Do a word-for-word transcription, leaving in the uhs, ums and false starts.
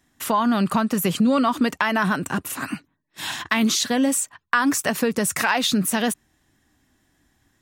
vorne und konnte sich nur noch mit einer Hand abfangen. Ein schrilles, angsterfülltes Kreischen zerriss